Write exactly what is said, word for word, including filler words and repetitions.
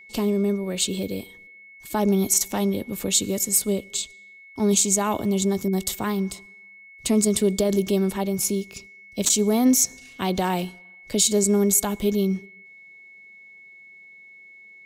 Can't even remember where she hid it. Five minutes to find it before she gets a switch. Only she's out and there's nothing left to find. Turns into a deadly game of hide and seek. If she wins, I die, because she doesn't know when to stop hitting.